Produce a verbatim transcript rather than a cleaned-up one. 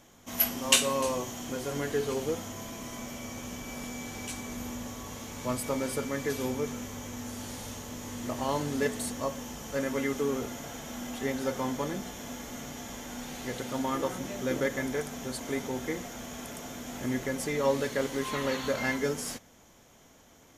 Now the measurement is over. Once the measurement is over, the arm lifts up, enable you to change the component. Get a command of playback ended, just click OK, and you can see all the calculation like the angles,